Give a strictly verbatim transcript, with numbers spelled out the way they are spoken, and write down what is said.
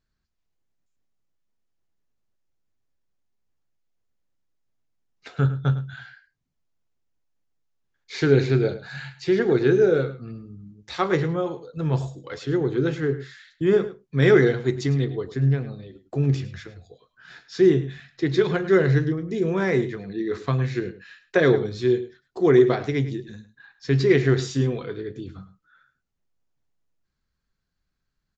是的，是的。其实我觉得，嗯，他为什么那么火？其实我觉得是因为没有人会经历过真正的那个宫廷生活，所以这《甄嬛传》是用另外一种这个方式带我们去过了一把这个瘾，所以这个是吸引我的这个地方。